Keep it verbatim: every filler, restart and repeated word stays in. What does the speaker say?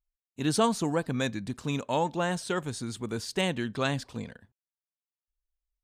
It is also recommended to clean all glass surfaces with a standard glass cleaner.